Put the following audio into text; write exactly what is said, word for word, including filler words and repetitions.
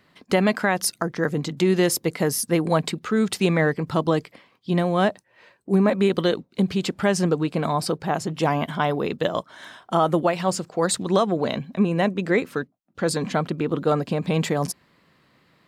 Democrats are driven to do this because they want to prove to the American public, you know what? We might be able to impeach a president, but we can also pass a giant highway bill. Uh, the White House, of course, would love a win. I mean, that'd be great for President Trump to be able to go on the campaign trail and